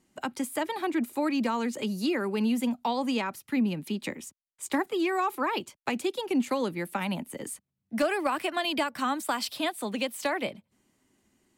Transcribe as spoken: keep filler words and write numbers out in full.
up to seven hundred forty dollars a year when using all the app's premium features. Start the year off right by taking control of your finances. Go to rocketmoney.com slash cancel to get started.